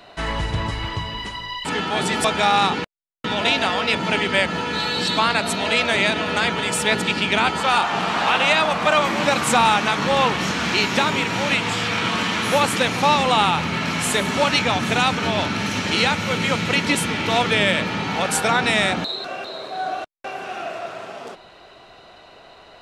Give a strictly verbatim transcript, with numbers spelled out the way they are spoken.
Pozicija ga Molina, on je prvi bek. Španac Molina je jedan od najboljih svetskih igrača, ali evo prvog udarca na gol i Damir Burić posle faula se podigao hrabro, iako je bio pritisnut ovde od strane